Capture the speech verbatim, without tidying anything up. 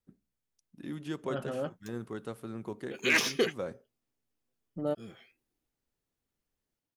E o dia pode estar Aham. chovendo, pode estar fazendo qualquer coisa que a gente vai. Não.